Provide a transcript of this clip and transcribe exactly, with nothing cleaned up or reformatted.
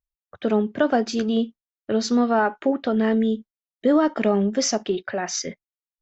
którą prowadzili, rozmowa półtonami, była grą wysokiej klasy.